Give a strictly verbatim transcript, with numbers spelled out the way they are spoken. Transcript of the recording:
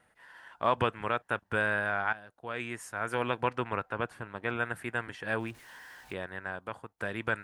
اقبض مرتب آه، ع- كويس. عايز اقول لك برضو المرتبات في المجال اللي انا فيه ده مش قوي، يعني انا باخد تقريبا